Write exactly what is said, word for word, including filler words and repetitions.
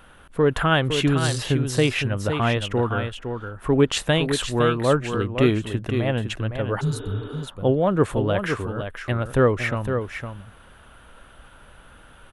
For a time, for a she, time was a she was a sensation of the highest, of the order, highest order, for which thanks, for which were, thanks largely were largely due to the management to the of her husband, husband, a wonderful, a wonderful lecturer, lecturer and a thorough showman.